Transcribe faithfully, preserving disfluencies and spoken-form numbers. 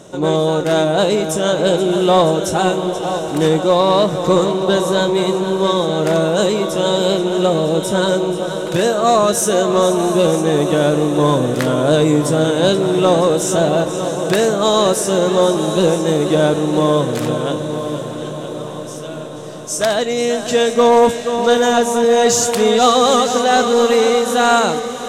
مارایت اللاتن نگاه کن به زمین، مارایت اللاتن به آسمان بنگر، مارایت اللاسر به آسمان بنگر. مارایت سری که گفت من از اشتیاق لبریزم،